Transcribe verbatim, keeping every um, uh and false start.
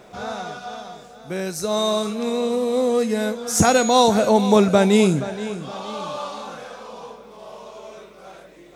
به زانوی سر ماه ام البنین